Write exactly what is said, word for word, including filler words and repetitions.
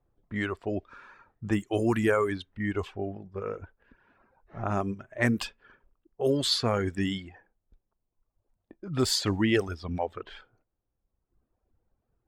beautiful. The audio is beautiful. The um, and also the the surrealism of it.